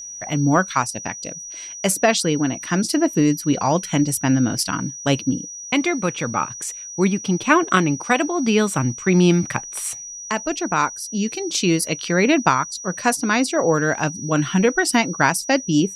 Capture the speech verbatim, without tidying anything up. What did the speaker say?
and more cost-effective, especially when it comes to the foods we all tend to spend the most on, like meat. Enter ButcherBox, where you can count on incredible deals on premium cuts. At ButcherBox, you can choose a curated box or customize your order of one hundred percent grass-fed beef,